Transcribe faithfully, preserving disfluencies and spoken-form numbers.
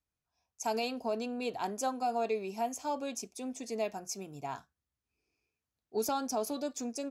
장애인 권익 및 안전 강화를 위한 사업을 집중 추진할 방침입니다. 우선 저소득 중증